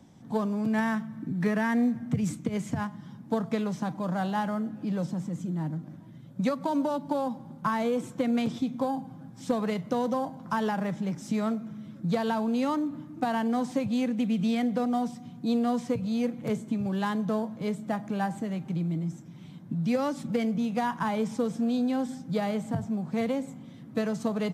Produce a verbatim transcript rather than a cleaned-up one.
con una gran tristeza porque los acorralaron y los asesinaron. Yo convoco a este México, sobre todo a la reflexión y a la unión para no seguir dividiéndonos y no seguir estimulando esta clase de crímenes. Dios bendiga a esos niños y a esas mujeres, pero sobre